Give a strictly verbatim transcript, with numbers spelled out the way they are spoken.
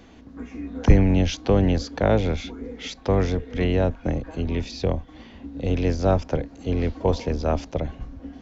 Ты мне что не скажешь, что же приятное или все, или завтра, или послезавтра?